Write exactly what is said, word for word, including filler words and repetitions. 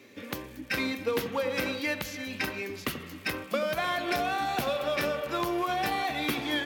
be the way it seems, but I love the way you